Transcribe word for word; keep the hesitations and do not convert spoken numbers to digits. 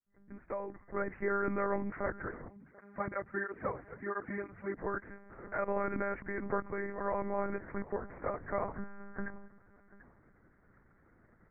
Installed right here in their own factory. Find out for yourself at European Sleepworks, Adeline and Ashby in Berkeley, or online at sleepworks dot com.